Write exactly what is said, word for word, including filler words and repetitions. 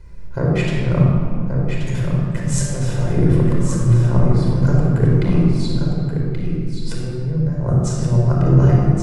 I wish to know, I wish to know, can satisfy you for can satisfy you with other good deeds, other good deeds, so in your balance it will not be light.